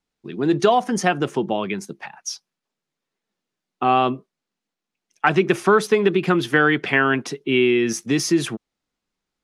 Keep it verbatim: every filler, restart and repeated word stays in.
when the Dolphins have the football against the Pats, um, I think the first thing that becomes very apparent is this is